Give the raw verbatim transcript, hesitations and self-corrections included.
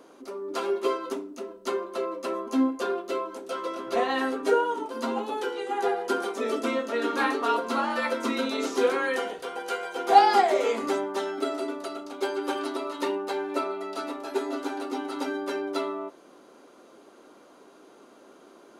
And don't forget to give me back my black t-shirt. Hey!